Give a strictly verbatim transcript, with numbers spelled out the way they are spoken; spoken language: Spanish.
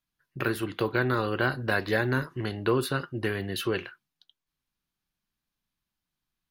Resultó ganadora Dayana Mendoza de Venezuela.